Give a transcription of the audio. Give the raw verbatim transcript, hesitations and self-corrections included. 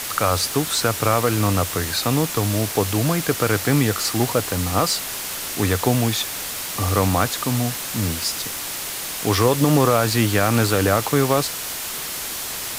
подкасту все правильно написано, тому подумайте перед тим, як слухати нас у якомусь громадському місці. У жодному разі я не залякую вас